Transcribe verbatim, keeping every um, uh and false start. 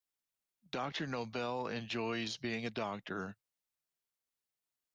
Doctor Nobel enjoys being a doctor.